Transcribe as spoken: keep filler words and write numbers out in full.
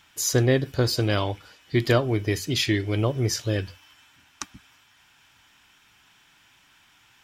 Senedd personnel who dealt with this issue were not misled.